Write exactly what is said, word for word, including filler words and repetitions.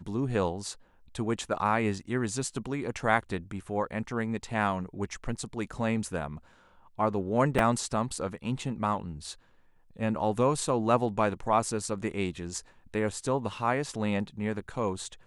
blue hills, to which the eye is irresistibly attracted before entering the town which principally claims them, are the worn-down stumps of ancient mountains, and although so leveled by the process of the ages, they are still the highest land near the coast